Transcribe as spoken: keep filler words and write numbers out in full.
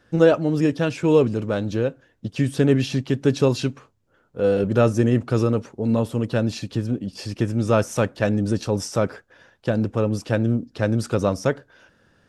Aslında yapmamız gereken şey olabilir bence. iki üç sene bir şirkette çalışıp e, biraz deneyim kazanıp ondan sonra kendi şirketimiz, şirketimizi açsak, kendimize çalışsak, kendi paramızı kendim, kendimiz kazansak